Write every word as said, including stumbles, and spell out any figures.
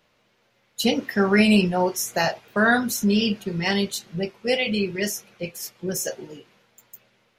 Chincarini notes that firms need to manage liquidity risk explicitly.